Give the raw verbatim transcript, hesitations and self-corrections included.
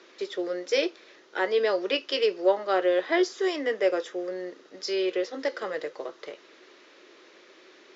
좋은지 아니면 우리끼리 무언가를 할 수 있는 데가 좋은지를 선택하면 될 것 같아.